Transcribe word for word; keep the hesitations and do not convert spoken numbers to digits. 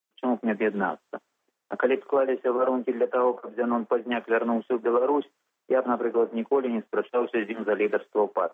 Чому б не об'єднатися? А калі б склаліся варункі для таго, каб Зянон Пазняк вярнуўся ў Беларусь, я б, напрыклад, ніколі не спрачаўся з ім за лідарства ў партыі.